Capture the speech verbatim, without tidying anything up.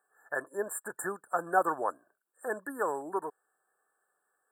and institute another one, and be a little